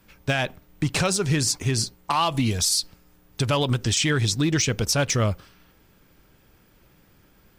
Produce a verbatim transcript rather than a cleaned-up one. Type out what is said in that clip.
that because of his his obvious development this year, his leadership, et cetera,